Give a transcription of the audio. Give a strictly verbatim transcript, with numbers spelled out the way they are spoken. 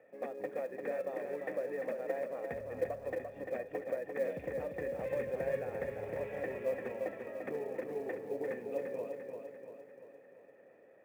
Because the driver hold my name and arrival in the back of the jeep, I told myself something about Delilah. What in London? No, no, away in London.